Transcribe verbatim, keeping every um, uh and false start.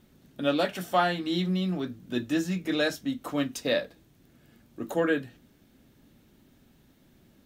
An electrifying evening with the Dizzy Gillespie Quintet. Recorded